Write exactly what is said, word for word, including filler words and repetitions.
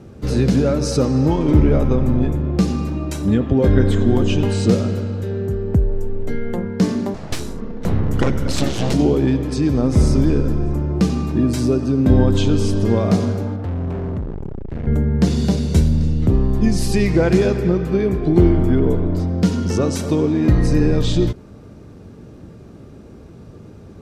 Тебя со мною рядом мне, мне плакать хочется. Как тяжело идти на свет из одиночества. И сигаретный дым плывет, застолье тешит.